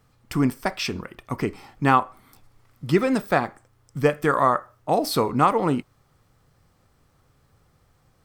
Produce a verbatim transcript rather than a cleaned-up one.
to infection rate. Okay, now, given the fact that there are also not only